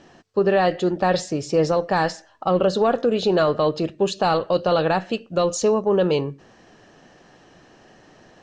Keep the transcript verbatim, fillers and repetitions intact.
Podrà adjuntar-s'hi, si és el cas, el resguard original del gir postal o telegràfic del seu abonament.